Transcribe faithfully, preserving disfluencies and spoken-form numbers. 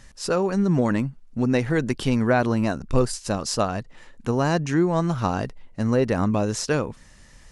So in the morning, when they heard the king rattling at the posts outside, the lad drew on the hide and lay down by the stove.